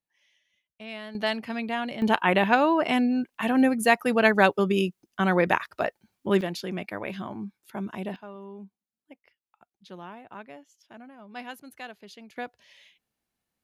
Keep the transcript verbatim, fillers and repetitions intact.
and then coming down into Idaho. And I don't know exactly what our route will be on our way back, but we'll eventually make our way home from Idaho, like July, August. I don't know. My husband's got a fishing trip